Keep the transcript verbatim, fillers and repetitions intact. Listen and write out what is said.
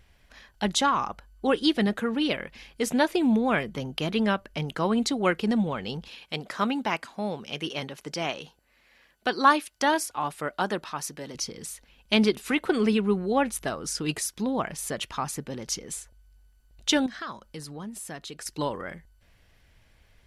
A job, or even a career, is nothing more than getting up and going to work in the morning and coming back home at the end of the day. But life does offer other possibilities, and it frequently rewards those who explore such possibilities. Zheng Hao is one such explorer.